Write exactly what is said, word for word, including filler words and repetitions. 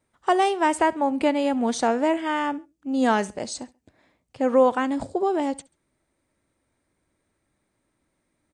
حالا این وسط ممکنه یه مشاور هم نیاز بشه که روغن خوب رو بهتون